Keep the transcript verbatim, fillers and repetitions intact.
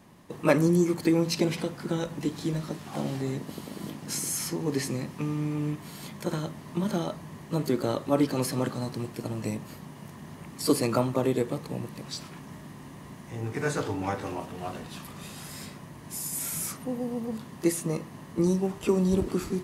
まあ、に二玉とよん一桂の比較ができなかったので、そうですね、うーん、ただ、まだ、なんというか、悪い可能性もあるかなと思ってたので、そうですね、頑張れればと思ってました。えー、抜け出したと思われたのはどのあたりでしょうか。そうですね、に五香に六歩